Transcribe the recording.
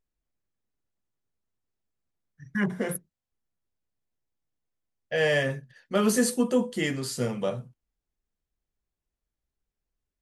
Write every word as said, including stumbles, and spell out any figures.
É. Mas você escuta o que no samba?